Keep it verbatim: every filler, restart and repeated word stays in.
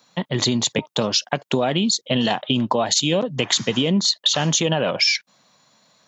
els inspectors actuaris en la incoació d'expedients sancionadors.